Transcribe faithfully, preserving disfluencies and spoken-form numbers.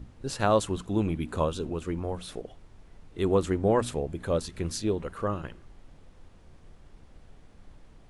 This house was gloomy because it was remorseful. It was remorseful because it concealed a crime.